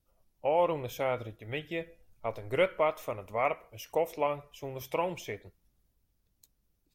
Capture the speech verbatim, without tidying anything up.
Ofrûne saterdeitemiddei hat in grut part fan it doarp in skoft lang sûnder stroom sitten.